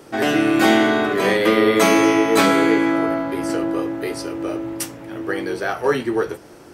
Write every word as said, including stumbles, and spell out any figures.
Bass up, up, bass up, up. Kind of bringing those out, or you could work the